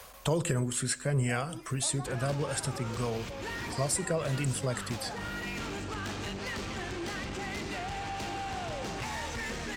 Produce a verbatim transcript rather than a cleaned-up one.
Tolkien with his Quenya pursued a double aesthetic goal, classical and inflected.